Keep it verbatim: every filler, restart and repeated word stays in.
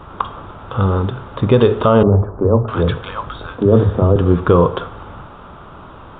And to get it diametrically opposite, the other side we've got